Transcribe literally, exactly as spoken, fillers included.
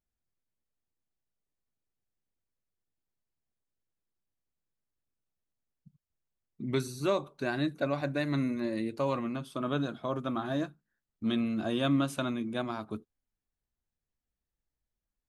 بالظبط، يعني انت الواحد دايما يطور من نفسه. انا بادئ الحوار ده معايا من ايام مثلا الجامعه. كنت